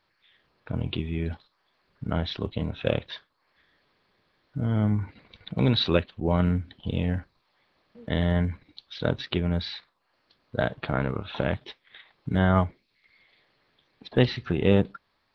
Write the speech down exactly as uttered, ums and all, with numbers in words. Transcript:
Gonna give you a nice looking effect. Um, I'm gonna select one here, and so that's giving us that kind of effect. Now, that's basically it.